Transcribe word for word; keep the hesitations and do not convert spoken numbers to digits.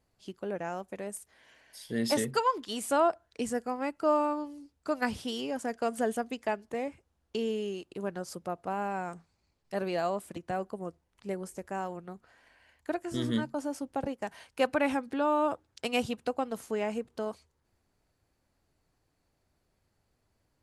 ají colorado, pero es, Sí, es sí. como un guiso y se come con, con ají, o sea, con salsa picante y, y bueno, su papa hervida o frita o como le guste a cada uno. Creo que eso es una Ujú. cosa súper rica. Que por ejemplo, en Egipto, cuando fui a Egipto,